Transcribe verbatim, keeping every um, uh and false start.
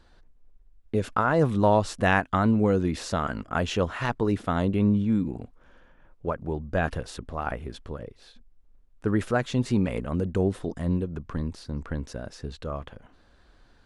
If I have lost that unworthy son, I shall happily find in you what will better supply his place." The reflections he made on the doleful end of the prince and princess his daughter.